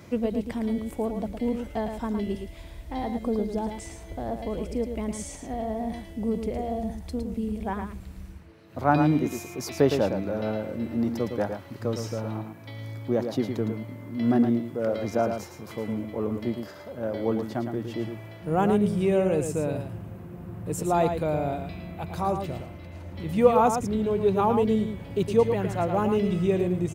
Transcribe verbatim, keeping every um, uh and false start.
everybody coming for the poor uh, family. Uh, because of that, uh, for Ethiopians, uh, good uh, to be run. Running is special uh, in Ethiopia because uh, we achieved many uh, results from Olympic, uh, World Championship. Running here is uh, it's like uh, a culture. If you ask me, you know, just how many Ethiopians are running here in this